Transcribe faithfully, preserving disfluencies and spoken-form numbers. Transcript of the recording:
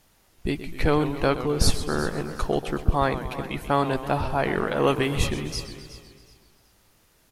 Big cone Douglas fir and Coulter pine can be found at the higher elevations.